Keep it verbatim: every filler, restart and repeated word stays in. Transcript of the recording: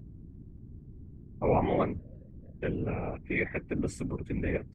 او عموما ال- في حته بس البروتين ديت